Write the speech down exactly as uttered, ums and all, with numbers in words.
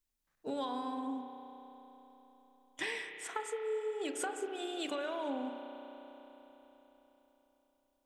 우와. 사시미, 육사시미, 이거요?